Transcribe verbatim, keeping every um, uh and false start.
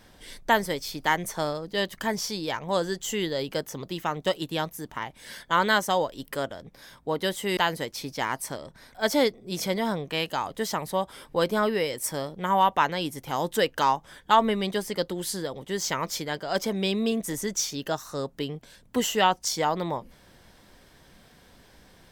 淡水骑单车，就去看夕阳，或者是去了一个什么地方，就一定要自拍。然后那时候我一个人，我就去淡水骑脚踏车，而且以前就很 gay 搞，就想说我一定要越野车，然后我要把那椅子调到最高，然后明明就是一个都市人，我就是想要骑那个，而且明明只是骑一个河滨，不需要骑到那么。